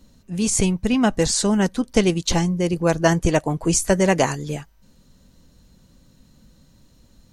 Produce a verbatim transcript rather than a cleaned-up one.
Visse in prima persona tutte le vicende riguardanti la conquista della Gallia.